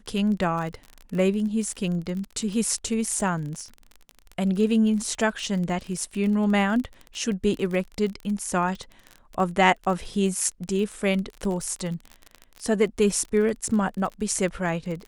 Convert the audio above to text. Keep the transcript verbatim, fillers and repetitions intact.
king died, leaving his kingdom to his two sons, and giving instruction that his funeral mound should be erected in sight of that of his dear friend Thorsten, so that their spirits might not be separated